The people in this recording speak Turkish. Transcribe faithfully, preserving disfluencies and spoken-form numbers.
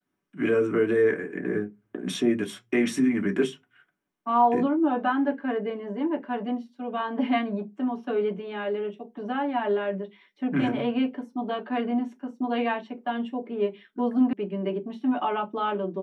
Biraz böyle e, şeydir, evsiz gibidir. Aa, E, olur mu? Ben de Karadenizliyim ve Karadeniz turu ben de yani gittim o söylediğin yerlere. Çok güzel yerlerdir. hı Türkiye'nin hı, Ege kısmı da Karadeniz kısmı da gerçekten çok iyi. Uzun bir günde gitmiştim ve Araplarla